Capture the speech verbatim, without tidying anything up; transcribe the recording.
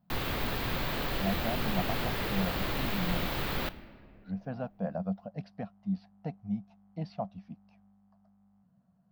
Madame la rapporteure tribunaux, je fais appel à votre expertise technique et scientifique.